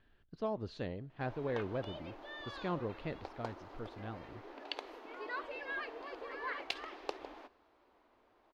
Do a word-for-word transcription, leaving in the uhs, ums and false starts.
It's all the same, Hathaway or Weatherby. The scoundrel can't disguise his personality.